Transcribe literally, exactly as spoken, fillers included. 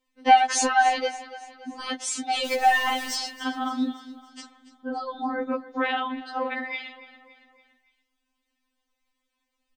backside, lips made your eyes um, a little more of a brown color.